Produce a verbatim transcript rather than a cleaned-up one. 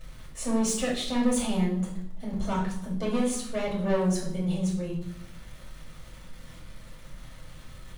So he stretched out his hand and plucked the biggest red rose within his wreath.